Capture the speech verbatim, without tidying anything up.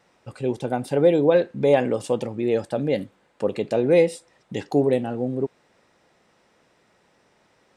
los que les gusta Cancerbero, igual vean los otros videos también, porque tal vez descubren algún grupo